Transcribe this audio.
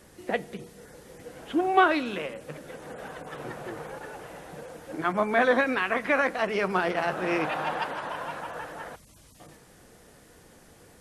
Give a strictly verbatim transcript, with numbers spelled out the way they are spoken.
தட்டி சும்மா இல்லை. நம்ம மேல நடக்கிற காரியமா யாது?